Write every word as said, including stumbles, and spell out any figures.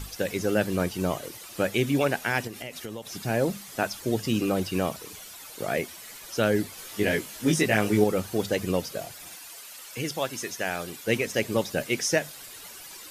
lobster is eleven ninety-nine. But if you want to add an extra lobster tail, that's fourteen ninety-nine, right? So, you know, we sit down, we order four steak and lobster. His party sits down, they get steak and lobster, except